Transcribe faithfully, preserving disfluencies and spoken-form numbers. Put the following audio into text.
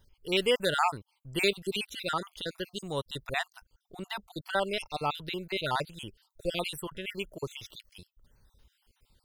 एह्दे दरान देवगिरी च रामचंद्र दी मौती परैंत्त उं'दे पुत्तरा ने अलाउद्दीन दे राज गी कुआरी सुट्टने दी कोशश कीती।